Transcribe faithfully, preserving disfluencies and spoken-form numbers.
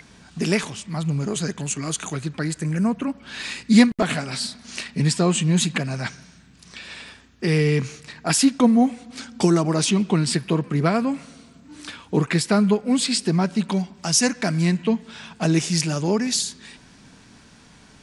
de lejos más numerosa de consulados que cualquier país tenga en otro, y embajadas en Estados Unidos y Canadá. Eh, así como colaboración con el sector privado, orquestando un sistemático acercamiento a legisladores